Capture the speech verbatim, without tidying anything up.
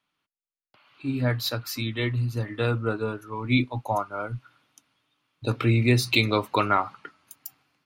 He had succeeded his elder brother Rory O'Conor, the previous King of Connacht.